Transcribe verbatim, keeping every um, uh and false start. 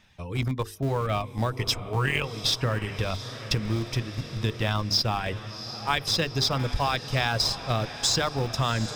Even before uh, markets really started uh, to move to the, the downside. I've said this on the podcast uh, several times.